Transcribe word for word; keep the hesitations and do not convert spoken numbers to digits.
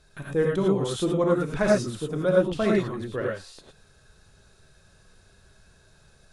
At their door stood one of the peasants with a metal plate on his breast.